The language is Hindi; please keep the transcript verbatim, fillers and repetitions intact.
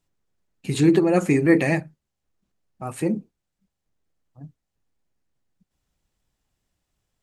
खिचड़ी तो मेरा फेवरेट है। हाँ फिर।